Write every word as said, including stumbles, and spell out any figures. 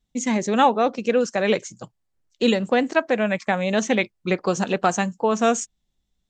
Dice, es un abogado que quiere buscar el éxito y lo encuentra, pero en el camino se le, le, cosa- le pasan cosas